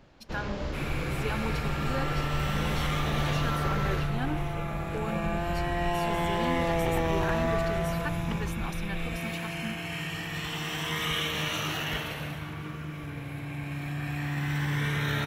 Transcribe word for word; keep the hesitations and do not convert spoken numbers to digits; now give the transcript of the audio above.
dann sehr motiviert, mich politischer zu engagieren und zu sehen, dass es allein durch dieses Faktenwissen aus den Naturwissenschaften